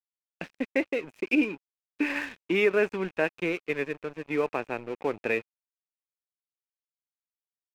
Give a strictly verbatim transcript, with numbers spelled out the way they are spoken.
Sí. Y resulta que en ese entonces yo iba pasando con tres.